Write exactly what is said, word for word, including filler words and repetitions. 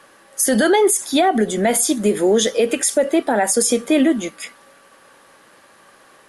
Ce domaine skiable du massif des Vosges est exploité par la société Le Duc.